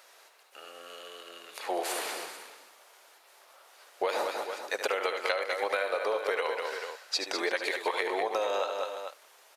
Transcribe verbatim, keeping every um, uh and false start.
Mm, uf. Bueno, dentro de lo que cabe ninguna de las dos, pero si tuviera que escoger una,